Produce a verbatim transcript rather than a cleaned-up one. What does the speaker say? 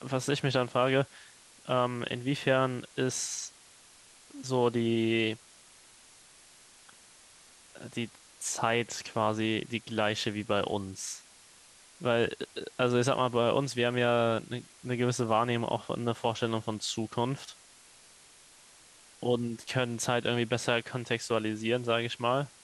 was ich mich dann frage, ähm, inwiefern ist so die, die Zeit quasi die gleiche wie bei uns? Weil, äh, also ich sag mal, bei uns, wir haben ja eine, eine gewisse Wahrnehmung, auch eine Vorstellung von Zukunft und können Zeit irgendwie besser kontextualisieren, sage ich mal.